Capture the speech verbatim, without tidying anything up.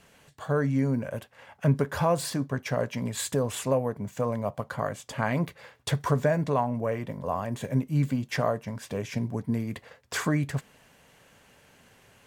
per unit, and because supercharging is still slower than filling up a car's tank, to prevent long waiting lines, an E V charging station would need three to